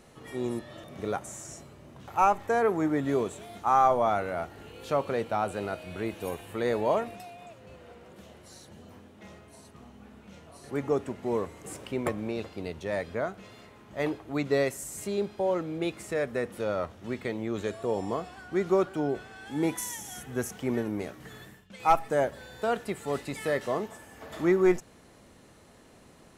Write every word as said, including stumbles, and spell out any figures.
in glass. After we will use our uh, chocolate hazelnut brittle flavor, we go to pour skimmed milk in a jug, and with a simple mixer that uh, we can use at home, we go to mix the skimmed milk. After thirty to forty seconds, we will